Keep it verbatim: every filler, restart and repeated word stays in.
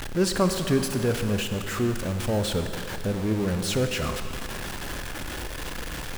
This constitutes the definition of truth and falsehood that we were in search of.